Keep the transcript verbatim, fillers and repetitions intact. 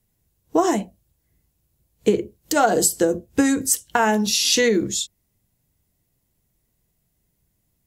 Why? It does the boots and shoes.